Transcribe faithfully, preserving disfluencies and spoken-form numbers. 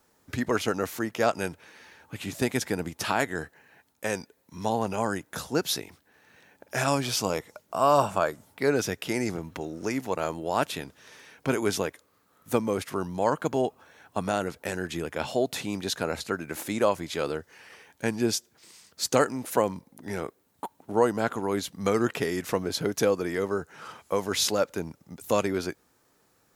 People are starting to freak out, and then like you think it's going to be Tiger, and Molinari clips him. And I was just like, oh my goodness, I can't even believe what I'm watching. But it was like the most remarkable amount of energy. Like a whole team just kind of started to feed off each other, and just starting from, you know, Rory McIlroy's motorcade from his hotel that he over overslept and thought he was